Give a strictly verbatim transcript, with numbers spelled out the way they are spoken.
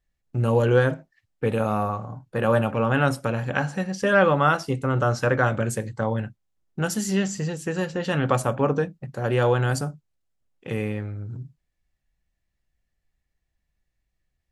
no volver, pero, pero bueno, por lo menos para hacer, hacer algo más y estando tan cerca me parece que está bueno. No sé si, es- si, es- si es ella en el pasaporte, estaría bueno eso. Eh,